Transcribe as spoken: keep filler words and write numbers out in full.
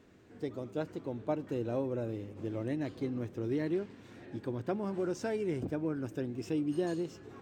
Te encontraste con parte de la obra de, de Lonén aquí en nuestro diario, y como estamos en Buenos Aires, estamos en los treinta y seis billares,